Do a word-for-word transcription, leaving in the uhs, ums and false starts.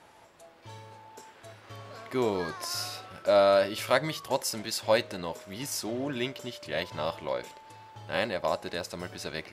Gut. Äh, ich frage mich trotzdem bis heute noch, wieso Link nicht gleich nachläuft. Nein, er wartet erst einmal, bis er weg